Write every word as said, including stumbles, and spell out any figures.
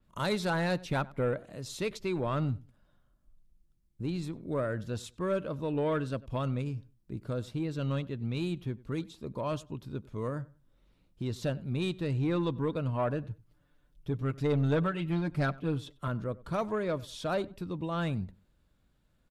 Isaiah chapter sixty-one, these words, "The Spirit of the Lord is upon me, because he has anointed me to preach the gospel to the poor. He has sent me to heal the brokenhearted, to proclaim liberty to the captives, and recovery of sight to the blind,